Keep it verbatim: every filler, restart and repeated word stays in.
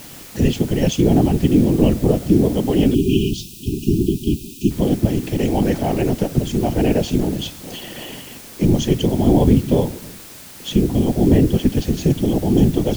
de su creación ha mantenido un rol proactivo proponiendo ideas de qué tipo de país queremos dejarle a nuestras próximas generaciones. Hemos hecho, como hemos visto, cinco documentos, este es el sexto documento que